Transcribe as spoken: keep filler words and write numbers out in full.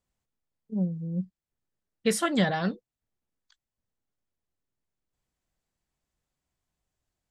Mm. ¿Qué soñarán?